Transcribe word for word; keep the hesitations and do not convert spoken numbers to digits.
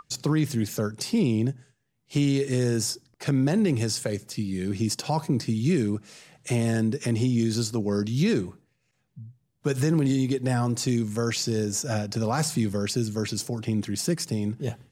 three through thirteen, he is commending his faith to you. He's talking to you, and and he uses the word you. But then when you get down to verses, uh, to the last few verses, verses fourteen through sixteen, yeah.